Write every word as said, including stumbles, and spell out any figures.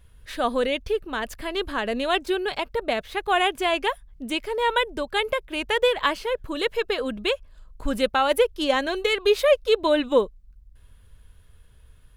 শহরের ঠিক মাঝখানে ভাড়া নেওয়ার জন্য একটা ব্যবসা করার জায়গা, যেখানে আমার দোকানটা ক্রেতাদের আসায় ফুলে ফেঁপে উঠবে, খুঁজে পাওয়া যে কী আনন্দের বিষয় কী বলব!